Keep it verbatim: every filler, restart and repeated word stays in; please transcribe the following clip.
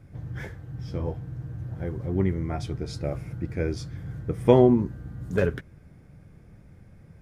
So I, I wouldn't even mess with this stuff because the foam that it